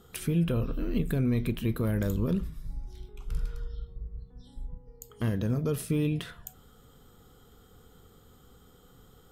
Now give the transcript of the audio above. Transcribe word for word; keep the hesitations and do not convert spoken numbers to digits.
filter, you can make it required as well. Add another field.